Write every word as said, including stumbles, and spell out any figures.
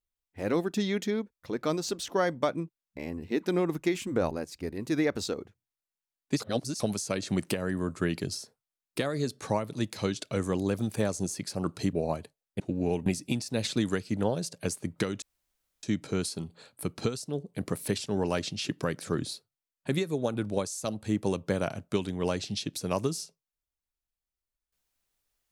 Head over to YouTube, click on the subscribe button, and hit the notification bell. Let's get into the episode. This is a conversation with Gary Rodriguez. Gary has privately coached over eleven thousand six hundred people wide in the world and is internationally recognized as the go-to person for personal and professional relationship breakthroughs. Have you ever wondered why some people are better at building relationships than others?